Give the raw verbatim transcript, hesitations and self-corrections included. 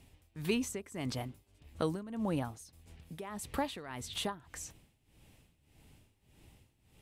V six engine, aluminum wheels, gas pressurized shocks,